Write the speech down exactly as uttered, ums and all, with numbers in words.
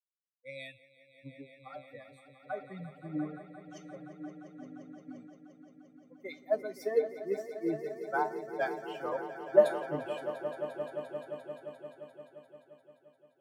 and Google Podcasts. Type into Okay, as I said, this is a back-to-back show.